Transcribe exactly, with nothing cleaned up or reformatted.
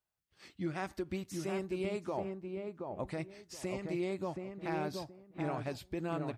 You have to beat you San Diego. San Diego. Okay? San okay. Diego San Diego has, you know, has been on the